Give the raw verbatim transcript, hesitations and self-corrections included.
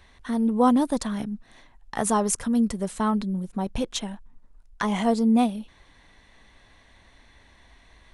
And one other time, as I was coming to the fountain with my pitcher, I heard a neigh.